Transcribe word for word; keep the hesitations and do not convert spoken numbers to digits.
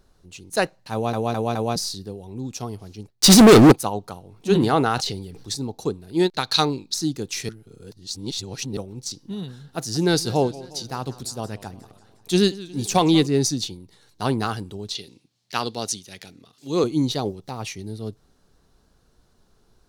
在台湾台湾台湾台湾时的网络创业环境其实没有那么糟糕，就是你要拿钱也不是那么困难，因为达康是一个全你喜欢的龙井，嗯，啊，只是那时候其实大家都不知道在干嘛，就是你创业这件事情，然后你拿很多钱，大家都不知道自己在干嘛。我有印象，我大学那时候